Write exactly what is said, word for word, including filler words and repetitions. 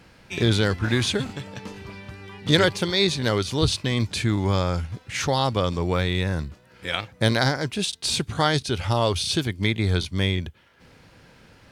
is our producer. You know, it's amazing. I was listening to uh, Schwab on the way in. Yeah. And I, I'm just surprised at how Civic Media has made